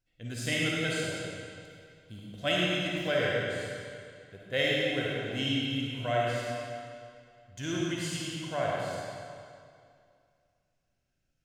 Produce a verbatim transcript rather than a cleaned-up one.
In the same epistle, he plainly declares that they who have believed in Christ do receive Christ